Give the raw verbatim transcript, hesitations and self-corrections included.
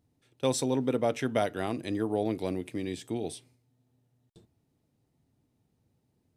Tell us a little bit about your background and your role in Glenwood Community Schools.